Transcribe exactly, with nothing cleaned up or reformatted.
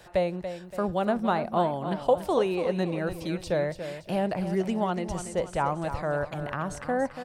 for one of my own, hopefully in the near future. And I really wanted to sit down with her and ask her